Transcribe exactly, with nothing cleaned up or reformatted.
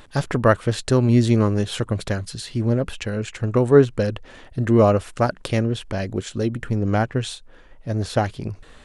After breakfast, still musing on the circumstances, he went upstairs, turned over his bed, and drew out a flat canvas bag which lay between the mattress and the sacking.